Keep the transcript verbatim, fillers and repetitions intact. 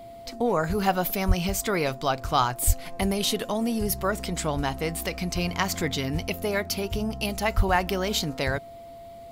or who have a family history of blood clots, and they should only use birth control methods that contain estrogen if they are taking anticoagulation therapy.